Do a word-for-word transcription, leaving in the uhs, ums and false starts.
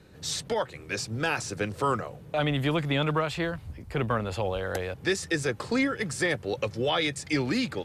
sparking this massive inferno. I mean, if you look at the underbrush here, it could have burned this whole area. This is a clear example of why it's illegal